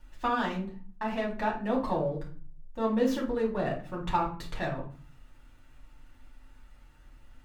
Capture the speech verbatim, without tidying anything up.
Fine, I have got no cold, though miserably wet from top to toe.